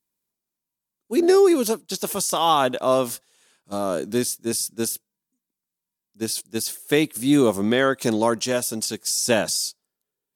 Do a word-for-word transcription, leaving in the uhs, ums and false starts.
We knew he was a, just a facade of uh, this this this this this fake view of American largesse and success.